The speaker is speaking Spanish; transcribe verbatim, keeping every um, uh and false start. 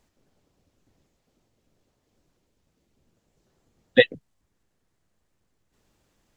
Pe-